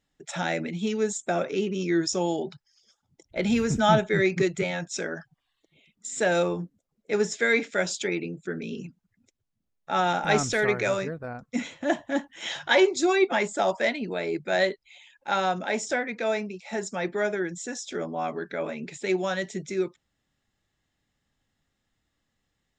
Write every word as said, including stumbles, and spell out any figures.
the time, and he was about eighty years old, and he was not a very good dancer. So it was very frustrating for me. Uh, I started going, I enjoyed myself anyway, but um, I started going because my brother and sister-in-law were going because they wanted to do a